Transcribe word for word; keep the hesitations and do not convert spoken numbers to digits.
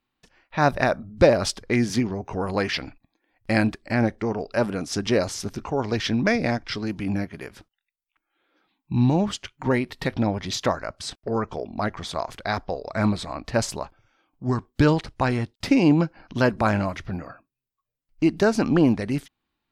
have at best a zero correlation, and anecdotal evidence suggests that the correlation may actually be negative. Most great technology startups, Oracle, Microsoft, Apple, Amazon, Tesla, were built by a team led by an entrepreneur. It doesn't mean that if